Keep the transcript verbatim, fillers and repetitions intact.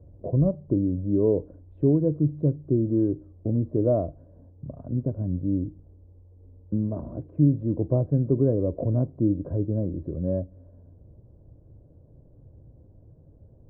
粉っていう字を省略しちゃっているお店が、まあ、見た感じ、まあ きゅうじゅうごパーセント ぐらいは粉っていう字書いてないですよね。